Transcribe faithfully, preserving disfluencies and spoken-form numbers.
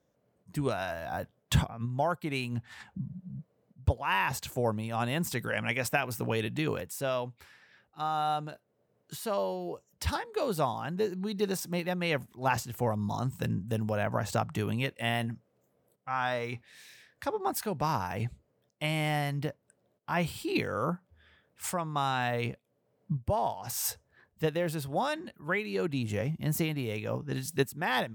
do a, a, t- a marketing blast for me on Instagram. And I guess that was the way to do it. So, um, so time goes on. We did this, may, that may have lasted for a month and then whatever, I stopped doing it. And I, a couple months go by and I hear from my boss that there's this one radio D J in San Diego that is, that's mad at